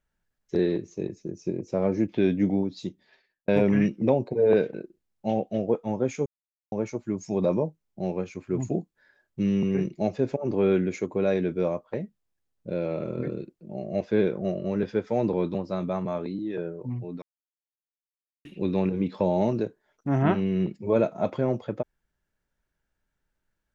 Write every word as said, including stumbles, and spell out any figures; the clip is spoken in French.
C'est c'est c'est c'est ça rajoute, heu, du goût aussi. OK. Hem, donc heu, on on re on réchauffe on réchauffe le four d'abord, on réchauffe le Mmh. four, OK. mmh, on fait fondre, heu, le chocolat et le beurre après. Oui. Heu, on on fait on on les fait fondre dans un bain-marie, heu, Mmh. ou dans ou dans le micro-ondes. Mmh mh. Mmh, voilà, après on prépare